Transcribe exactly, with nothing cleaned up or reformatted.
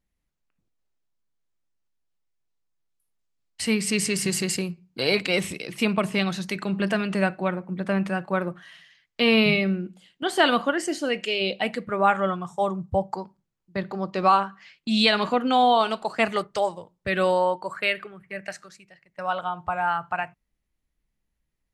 Sí, sí, sí, sí, sí, sí. Eh, que c- cien por ciento, o sea, estoy completamente de acuerdo, completamente de acuerdo. Eh, no sé, a lo mejor es eso de que hay que probarlo a lo mejor un poco, ver cómo te va y a lo mejor no, no cogerlo todo, pero coger como ciertas cositas que te valgan para, para